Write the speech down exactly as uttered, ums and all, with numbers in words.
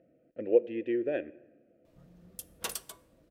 And what do you do then?